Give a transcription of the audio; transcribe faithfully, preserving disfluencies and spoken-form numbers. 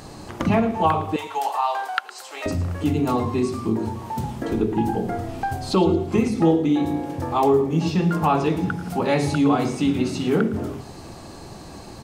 ten o'clock, they go out the streets giving out this book to the people. So this will be our mission project for S U I C this year.